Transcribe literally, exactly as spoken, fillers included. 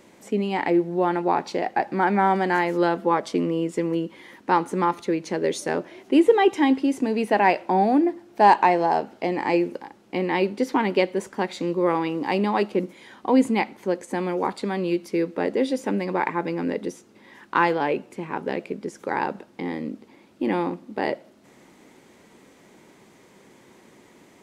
seen it. I want to watch it. My mom and I love watching these, and we bounce them off to each other. So these are my timepiece movies that I own that I love, and I and I just want to get this collection growing. I know I could always Netflix them or watch them on YouTube, but there's just something about having them that just I like to have that I could just grab, and you know, but